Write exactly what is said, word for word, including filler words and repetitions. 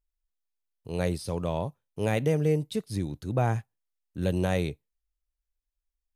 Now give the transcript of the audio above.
Ngay sau đó, Ngài đem lên chiếc dìu thứ ba. Lần này,